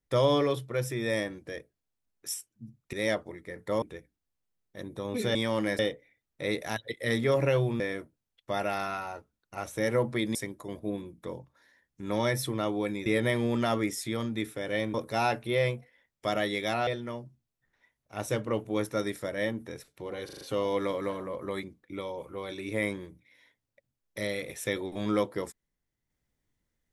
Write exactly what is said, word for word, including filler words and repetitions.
todos los presidentes, s- crea porque todo, entonces, reuniones, eh, eh, a- ellos reúnen para hacer opiniones en conjunto. No es una buena idea. Tienen una visión diferente. Cada quien para llegar al gobierno hace propuestas diferentes. Por eso lo, lo, lo, lo, in- lo- lo eligen eh, según lo que ofrecen.